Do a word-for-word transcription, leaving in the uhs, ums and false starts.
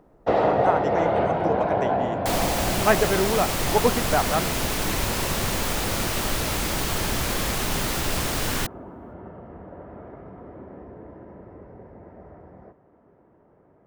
หน้านี้ก็ยังทำตัวปกติดีใครจะไปรู้ล่ะว่าเขาคิดแบบนั้น